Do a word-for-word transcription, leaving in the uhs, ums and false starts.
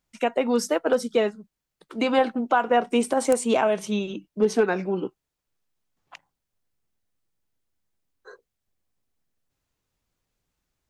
música te guste, pero si quieres, dime algún par de artistas y así, a ver si me suena alguno.